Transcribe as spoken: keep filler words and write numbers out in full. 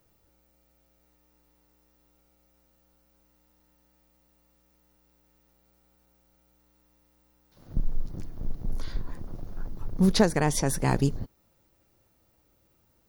Muchas gracias, Gaby.